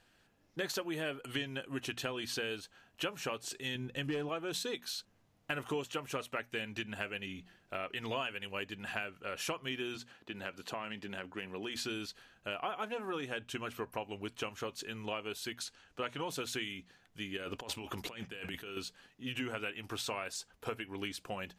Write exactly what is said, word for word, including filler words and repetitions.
Next up we have Vin Riccitelli says, jump shots in N B A Live oh six. And of course, jump shots back then didn't have any, uh, in live anyway, didn't have uh, shot meters, didn't have the timing, didn't have green releases. Uh, I, I've never really had too much of a problem with jump shots in Live oh six, but I can also see the uh, the possible complaint there because you do have that imprecise, perfect release point,